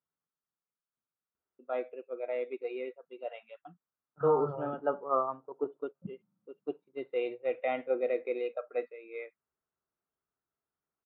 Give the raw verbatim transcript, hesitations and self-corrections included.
Bike trip वगैरह ये भी गई है, ये सब भी करेंगे अपन। तो हाँ उसमें हाँ मतलब अ, हमको कुछ-कुछ चीज़ कुछ-कुछ चीज़ें चाहिए, जैसे टेंट वगैरह के लिए कपड़े चाहिए।